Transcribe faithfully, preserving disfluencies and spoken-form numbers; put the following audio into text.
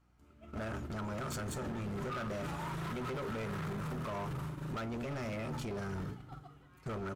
Đây, nhà máy họ sản xuất nhìn rất là đẹp, những cái độ bền cũng không có, và những cái này chỉ là thường là